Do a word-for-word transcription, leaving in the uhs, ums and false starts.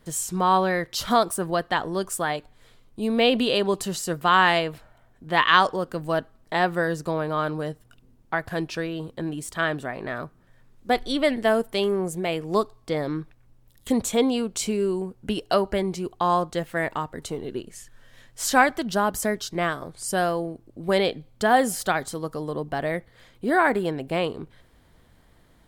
the smaller chunks of what that looks like, you may be able to survive the outlook of whatever is going on with our country in these times right now. But even though things may look dim, continue to be open to all different opportunities. Start the job search now, so when it does start to look a little better, you're already in the game.